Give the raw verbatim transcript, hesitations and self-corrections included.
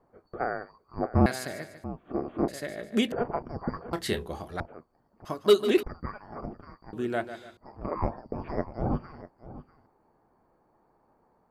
sẽ sẽ biết phát triển của họ là họ tự biết, vì là